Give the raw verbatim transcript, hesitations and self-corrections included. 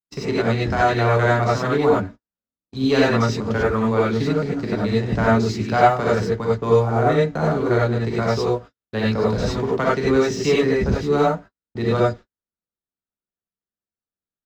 que también está elaborada en base a marihuana. Y además se encontraron hongos alucinógenos que también estaban dosificados para ser puestos a la venta, logrando en este caso la incautación por parte de U S siete de esta ciudad de todas